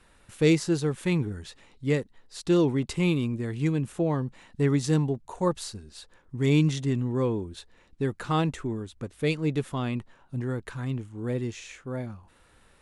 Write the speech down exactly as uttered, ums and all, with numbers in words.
faces or fingers, yet still retaining their human form, they resemble corpses ranged in rows, their contours but faintly defined under a kind of reddish shroud.